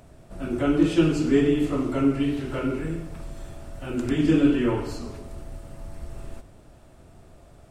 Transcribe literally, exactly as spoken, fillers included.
And conditions vary from country to country and regionally also.